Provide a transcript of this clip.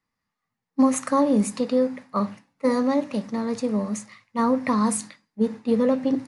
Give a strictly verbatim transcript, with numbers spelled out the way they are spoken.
Moscow Institute of Thermal Technology was now tasked with developing